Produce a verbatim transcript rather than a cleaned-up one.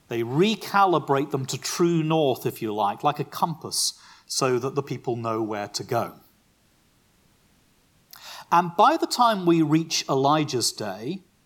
They recalibrate them to true north, if you like, like a compass, so that the people know where to go. And by the time we reach Elijah's day,